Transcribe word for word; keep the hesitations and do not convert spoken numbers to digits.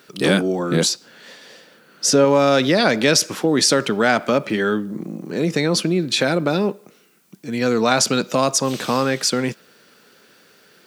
the yeah, wars. Yeah. So, uh, yeah, I guess before we start to wrap up here, anything else we need to chat about? Any other last minute thoughts on comics or anything?